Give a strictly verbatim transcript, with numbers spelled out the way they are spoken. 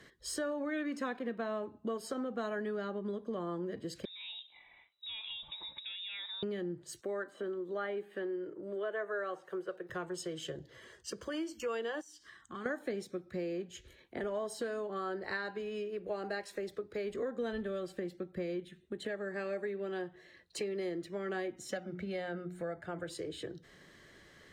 So we're going to be talking about, well, some about our new album, Look Long, that just came, and sports and life and whatever else comes up in conversation. So please join us on our Facebook page and also on Abby Wambach's Facebook page or Glennon Doyle's Facebook page, whichever, however you want to tune in tomorrow night, seven p.m. for a conversation.